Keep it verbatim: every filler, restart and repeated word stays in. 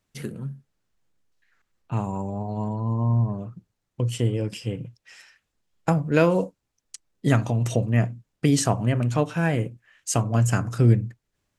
ถึงอ๋อโอเคโอเคเอ้าแล้วอย่างของผมเนี่ยปีสองเนี่ยมันเข้าค่ายสองวันสามคืน